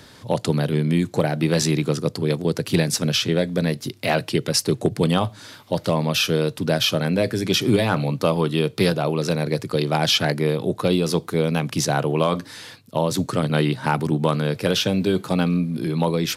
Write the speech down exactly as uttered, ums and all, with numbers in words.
atomerőmű korábbi vezérigazgatója volt a kilencvenes években, egy elképesztő koponya, hatalmas tudással rendelkezik, és ő elmondta, hogy például az energetikai válság okai azok nem kizárólag az ukrajnai háborúban keresendők, hanem ő maga is